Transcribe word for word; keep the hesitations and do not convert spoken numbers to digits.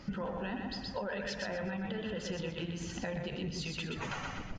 programs or experimental facilities at the Institute.